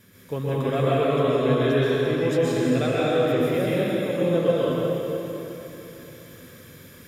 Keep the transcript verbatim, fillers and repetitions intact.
Condecorada con los bienes deportivos y centrada en la eficiencia y comunicador.